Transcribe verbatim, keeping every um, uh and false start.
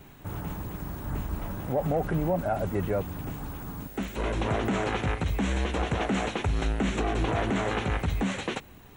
What more can you want out of your job?